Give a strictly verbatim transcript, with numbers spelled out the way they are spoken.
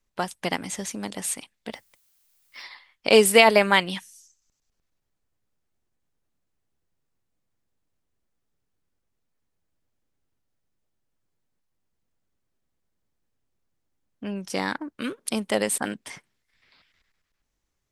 Va, espérame, eso sí me la sé. Espérate. Es de Alemania. Ya, mm, interesante.